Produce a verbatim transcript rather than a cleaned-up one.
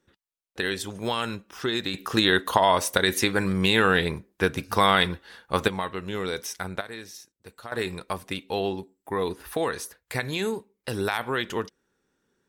there is one pretty clear cause that it's even mirroring the decline of the marble murrelet, and that is the cutting of the old growth forest. Can you elaborate or